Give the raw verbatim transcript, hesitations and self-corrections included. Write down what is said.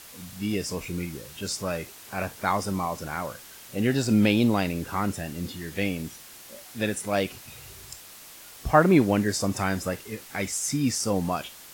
via social media, just like at a thousand miles an hour. And you're just mainlining content into your veins that it's like, part of me wonders sometimes, like, if I see so much.